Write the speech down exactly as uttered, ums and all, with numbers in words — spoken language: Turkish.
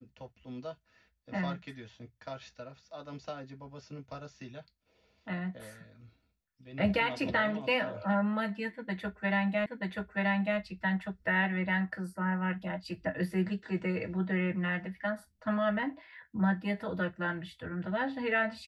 toplumda e, fark Evet, ediyorsun. Karşı taraf adam sadece babasının parasıyla e, evet. E, benim bütün Gerçekten adalarımı bir de atlıyor. e, maddiyata da çok veren, gerçekten da çok veren, gerçekten çok değer veren kızlar var gerçekten. Özellikle de bu dönemlerde falan tamamen maddiyata odaklanmış durumdalar. Herhalde